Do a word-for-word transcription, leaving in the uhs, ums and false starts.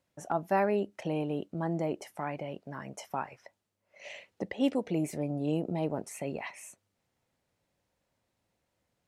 are very clearly Monday to Friday, nine to five. The people pleaser in you may want to say yes.